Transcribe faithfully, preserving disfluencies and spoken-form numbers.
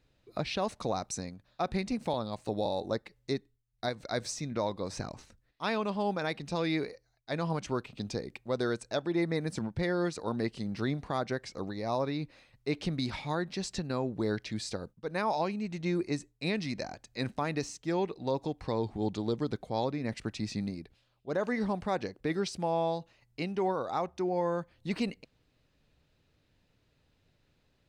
a shelf collapsing, a painting falling off the wall. Like it, I've I've seen it all go south. I own a home, and I can tell you, I know how much work it can take. Whether it's everyday maintenance and repairs or making dream projects a reality, it can be hard just to know where to start. But now all you need to do is Angie that and find a skilled local pro who will deliver the quality and expertise you need. Whatever your home project, big or small, indoor or outdoor, you can